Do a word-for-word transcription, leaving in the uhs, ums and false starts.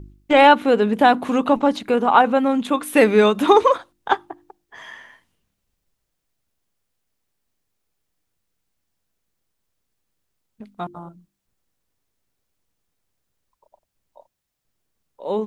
Şey yapıyordu, bir tane kuru kafa çıkıyordu. Ay ben onu çok seviyordum. Aa, o